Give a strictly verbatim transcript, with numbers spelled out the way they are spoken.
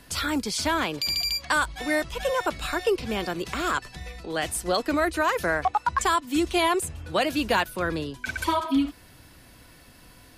Time to shine. Uh, we're picking up a parking command on the app. Let's welcome our driver. Top View Cams, what have you got for me? Top View.